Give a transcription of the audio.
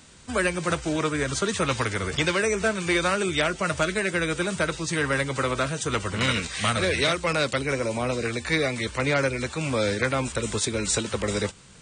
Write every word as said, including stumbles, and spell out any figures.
வழங்கப்பட போகிறது என்று சொல்லி சொல்லப்படுகிறது. இந்த வேளையில் தான் இன்றைய நாளில் யாழ்ப்பாண பல்கலைக்கழகத்திலும் தடுப்பூசிகள் வழங்கப்படுவதாக சொல்லப்பட்டது. யாழ்ப்பாண பல்கலைக்கழக மாணவர்களுக்கு அங்கே பணியாளர்களுக்கும் இரண்டாம் தடுப்பூசிகள் செலுத்தப்படுகிறது.